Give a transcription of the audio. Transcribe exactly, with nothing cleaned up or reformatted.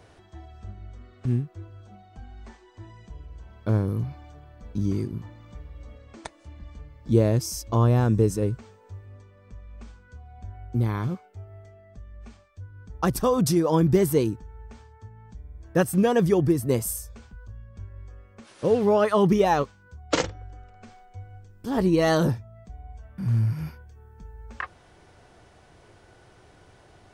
Hmm? Oh, you. Yes, I am busy. Now? I told you I'm busy. That's none of your business. Alright, I'll be out. Bloody hell.